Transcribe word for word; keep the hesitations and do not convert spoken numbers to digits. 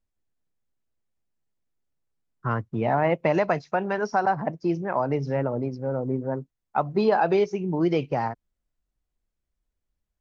हाँ किया है पहले बचपन में तो साला हर चीज में all is well all is well all is well. अब भी अभी ऐसी मूवी देख के आया।